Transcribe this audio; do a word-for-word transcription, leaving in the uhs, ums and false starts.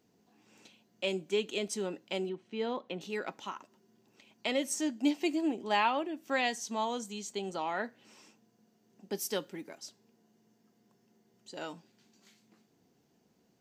and dig into them, and you feel and hear a pop. And it's significantly loud for as small as these things are, but still pretty gross. So,